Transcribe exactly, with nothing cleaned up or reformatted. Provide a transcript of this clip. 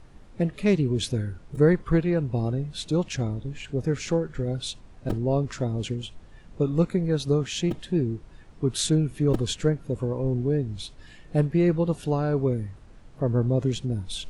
And Katy was there, very pretty and bonny, still childish, with her short dress and long trousers, but looking as though she too would soon feel the strength of her own wings, and be able to fly away from her mother's nest.